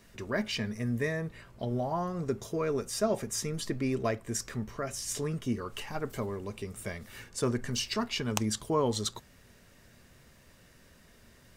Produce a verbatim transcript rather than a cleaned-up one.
direction, and then along the coil itself it seems to be like this compressed slinky or caterpillar looking thing. So the construction of these coils is